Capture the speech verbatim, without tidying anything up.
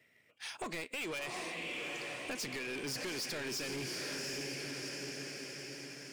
Okay, anyway, that's a good, as good a start as any.